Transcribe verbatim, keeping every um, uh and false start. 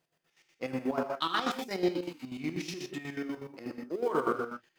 And what I think you should do in order